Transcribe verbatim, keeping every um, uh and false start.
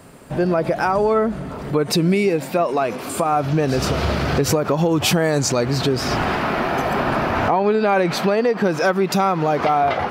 It's been like an hour, but to me it felt like five minutes. It's like a whole trance, like it's just, I don't really know how to explain it, because every time like I